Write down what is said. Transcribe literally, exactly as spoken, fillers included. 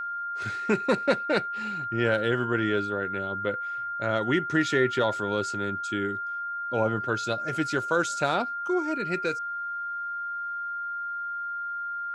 Yeah, everybody is right now. But uh, we appreciate y'all for listening to eleven Personnel. If it's your first time, go ahead and hit that